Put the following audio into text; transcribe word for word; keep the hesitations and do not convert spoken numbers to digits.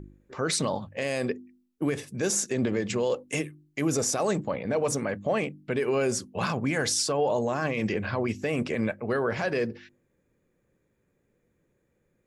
personal. And with this individual, it it was a selling point, and that wasn't my point, but it was, wow, we are so aligned in how we think and where we're headed.